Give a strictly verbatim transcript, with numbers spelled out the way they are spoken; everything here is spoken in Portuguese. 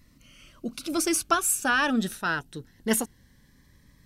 O que vocês passaram de fato nessa